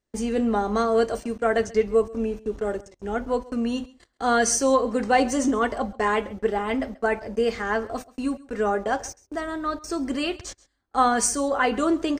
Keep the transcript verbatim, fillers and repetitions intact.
Even Mamaearth, a few products did work for me, few products did not work for me. Uh, so Good Vibes is not a bad brand, but they have a few products that are not so great. Uh, so I don't think